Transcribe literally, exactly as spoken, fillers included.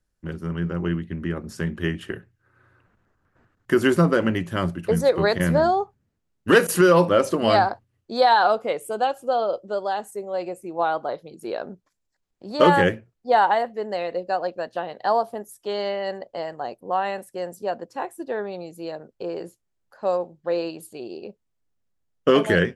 That way we can be on the same page here. Because there's not that many towns between Is it Spokane Ritzville? And... Ritzville, that's the one. Yeah. Yeah, okay. So that's the the Lasting Legacy Wildlife Museum. Yeah. Okay. Yeah, I have been there. They've got like that giant elephant skin and like lion skins. Yeah, the taxidermy museum is crazy. Okay.